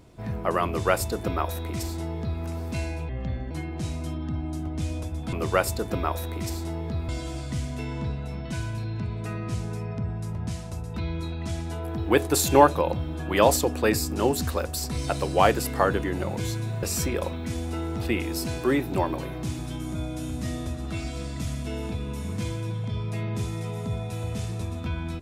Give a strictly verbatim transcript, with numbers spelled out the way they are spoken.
around the rest of the mouthpiece. On the rest of the mouthpiece. With the snorkel, we also place nose clips at the widest part of your nose, a seal. Please breathe normally.